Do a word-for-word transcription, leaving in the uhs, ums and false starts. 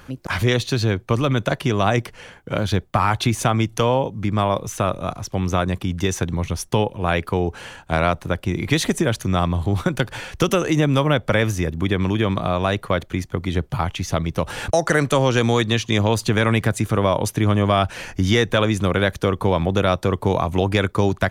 A vieš čo, že podľa mňa taký like, že páči sa mi to, by mal sa aspoň za nejakých desať, možno sto lajkov rád taký, keď si dáš tú námahu, tak toto idem normálne prevziať, budem ľuďom lajkovať príspevky, že páči sa mi to. Okrem toho, že môj dnešný host Veronika Cifrová Ostrihoňová je televíznou redaktorkou a moderátorkou a vlogerkou, tak